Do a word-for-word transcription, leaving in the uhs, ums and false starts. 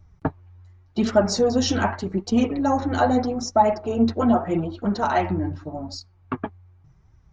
Die französischen Aktivitäten laufen allerdings weitgehend unabhängig unter eigenen Fonds.